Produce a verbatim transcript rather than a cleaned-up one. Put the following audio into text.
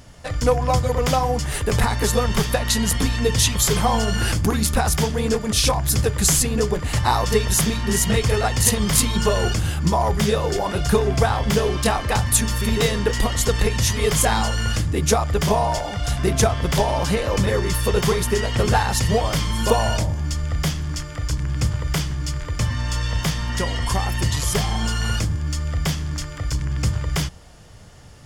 No longer alone, the Packers learn perfection is beating the Chiefs at home. Breeze past Marino and Sharps at the casino, and Al Davis meeting his maker like Tim Tebow. Mario on a go route, no doubt, got two feet in to punch the Patriots out. They dropped the ball, they dropped the ball. Hail Mary full of grace, they let the last one fall. Don't cry for Giselle.